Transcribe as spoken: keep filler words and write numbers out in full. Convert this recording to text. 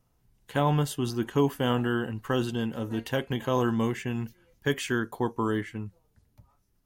Kalmus was the co-founder and president of the Technicolor Motion Picture Corporation.